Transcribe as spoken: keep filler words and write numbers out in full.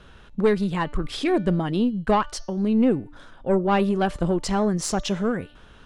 Where he had procured the money, Gott only knew, or why he left the hotel in such a hurry.